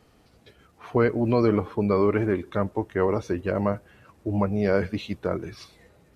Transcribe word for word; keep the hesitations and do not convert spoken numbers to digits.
Fue uno de los fundadores del campo que ahora se llama Humanidades Digitales.